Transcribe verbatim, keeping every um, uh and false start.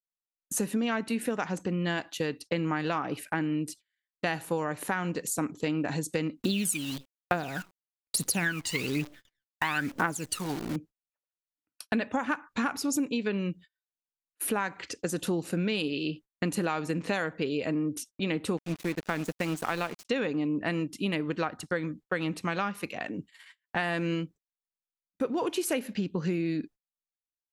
So for me, I do feel that has been nurtured in my life, and therefore I found it something that has been easier to turn to um, as a tool. And it perhaps, perhaps wasn't even flagged as a tool for me until I was in therapy and, you know, talking through the kinds of things that I liked doing and, and you know, would like to bring bring into my life again. Um, but what would you say for people who